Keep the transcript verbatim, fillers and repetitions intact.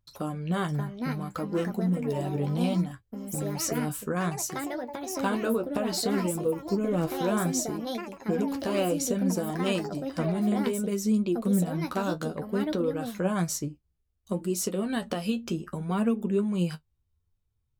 kwa munana omwaka gw'enkumi ibiri abiri n'ena omu nsi ya France. Kandi obwe Paris orurembo rukuru rwa France rurikutayayisa emizaano egi hamwe n'endembe ezindi ikumi na mukaaga okwetooroora France ogwisireho na Tahiti omwaro oguri omw'ihanga